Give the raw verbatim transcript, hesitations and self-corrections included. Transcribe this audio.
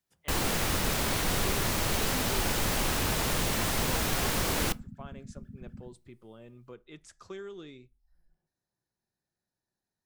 Finding something that pulls people in, but it's clearly